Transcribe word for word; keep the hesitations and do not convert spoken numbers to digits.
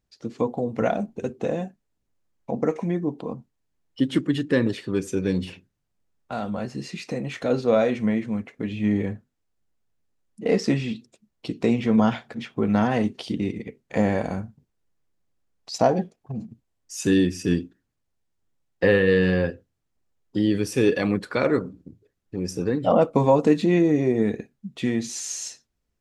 Se tu for comprar, até compra comigo, pô. Que tipo de tênis que você vende? Ah, mas esses tênis casuais mesmo, tipo de. Esses que tem de marca, tipo Nike, é. Sabe? Sei, sei. É, e você é muito caro que você Não, vende? é por volta de. De